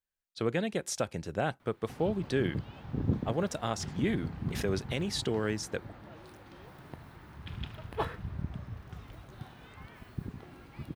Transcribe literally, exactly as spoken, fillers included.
So we're going to get stuck into that, but before we do, I wanted to ask you if there was any stories that...